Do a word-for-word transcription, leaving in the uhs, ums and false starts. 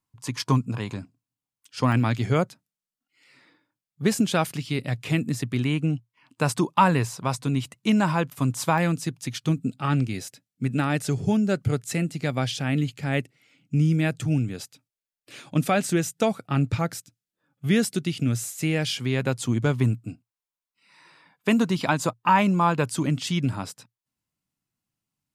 siebzig-Stunden-Regel. Schon einmal gehört? Wissenschaftliche Erkenntnisse belegen, dass du alles, was du nicht innerhalb von zweiundsiebzig Stunden angehst, mit nahezu hundertprozentiger Wahrscheinlichkeit nie mehr tun wirst. Und falls du es doch anpackst, wirst du dich nur sehr schwer dazu überwinden. Wenn du dich also einmal dazu entschieden hast,